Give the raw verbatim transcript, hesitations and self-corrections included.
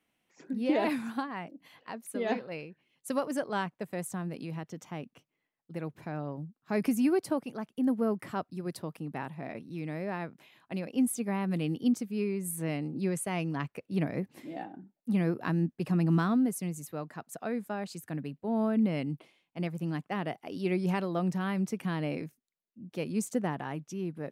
Yeah. Yeah, right. Yeah. Absolutely. So what was it like the first time that you had to take little Pearl home? 'Cause you were talking like in the World Cup, you were talking about her, you know, uh, on your Instagram and in interviews, and you were saying like, you know, Yeah. you know, I'm becoming a mum as soon as this World Cup's over. She's going to be born and and everything like that. Uh, you know, you had a long time to kind of get used to that idea, but